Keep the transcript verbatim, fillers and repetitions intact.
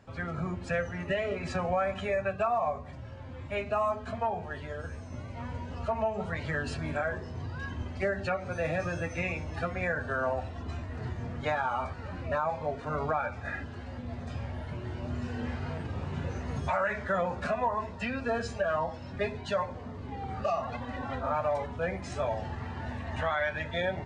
Through hoops every day, so why can't a dog? Hey dog, come over here. Come over here, sweetheart. You're jumping ahead of the game. Come here, girl. Yeah, now go for a run. All right, girl, come on, do this now. Big jump. Oh, I don't think so. Try it again.